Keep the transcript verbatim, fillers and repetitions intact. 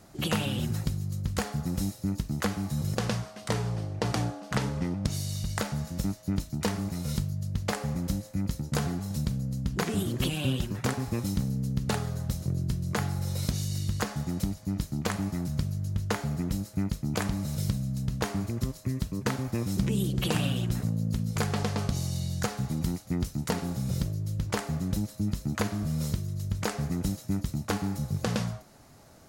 Game. The game. The game.